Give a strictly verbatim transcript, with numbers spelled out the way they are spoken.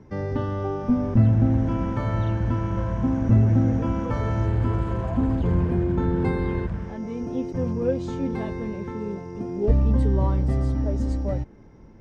And then if the worst should happen, if we walk into lines, this place is quite